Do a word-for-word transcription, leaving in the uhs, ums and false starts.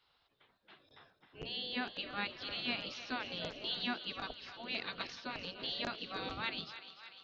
n'iyo ibagiriye isoni, n'iyo ibapfuye agasoni, n'iyo ibababariye